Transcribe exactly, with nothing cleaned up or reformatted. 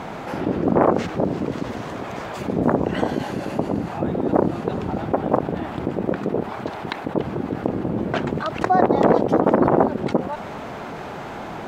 아빠 내가 저번에